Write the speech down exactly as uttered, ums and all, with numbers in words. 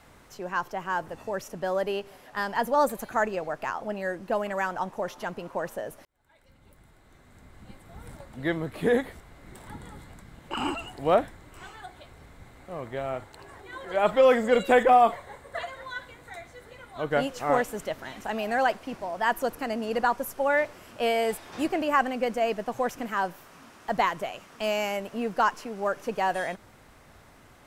You have to have the core stability, um, as well as it's a cardio workout when you're going around on course jumping courses. Give him a kick? What? Oh God. I feel like it's gonna take off. Okay. Each course right. is different. I mean, they're like people. That's what's kind of neat about the sport, is you can be having a good day, but the horse can have a bad day, and you've got to work together. And